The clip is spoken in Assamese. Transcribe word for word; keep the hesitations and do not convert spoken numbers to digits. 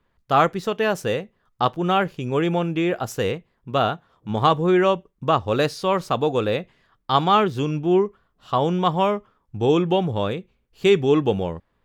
তাৰপিছতে আছে আপোনাৰ শিঙৰি মন্দিৰ আছে বা মহাভৈৰৱ বা হলেশ্বৰ চাব গ'লে আমাৰ যোনবোৰ শাওণ মাহৰ বৌল ব'ম হয় সেই বৌল ব'মৰ